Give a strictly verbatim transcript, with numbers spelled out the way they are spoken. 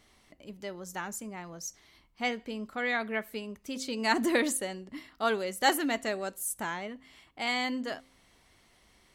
If there was dancing, I was helping, choreographing, teaching others, and always, doesn't matter what style. And